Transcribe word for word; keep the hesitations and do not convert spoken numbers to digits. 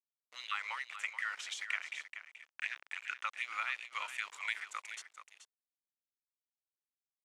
online marketingcursussen kijken. En dat hebben wij wel veel gemerkt dat is.